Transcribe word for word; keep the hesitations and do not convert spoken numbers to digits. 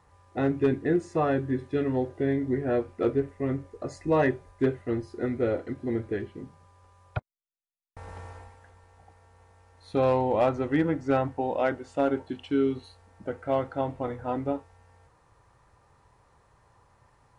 and then inside this general thing we have a different, a slight difference in the implementation. So as a real example, I decided to choose the car company Honda.